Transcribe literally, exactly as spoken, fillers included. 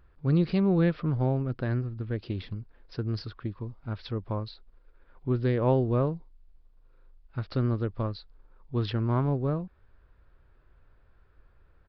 "When you came away from home at the end of the vacation," said Missus Creakle, after a pause, "were they all well?" After another pause, "Was your mamma well?"